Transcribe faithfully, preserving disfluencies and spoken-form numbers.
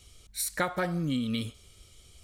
Scapagnini.